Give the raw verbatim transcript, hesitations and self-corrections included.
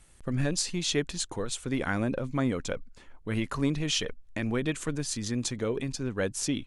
From hence he shaped his course for the island of Mayotta, where he cleaned his ship, and waited for the season to go into the Red Sea.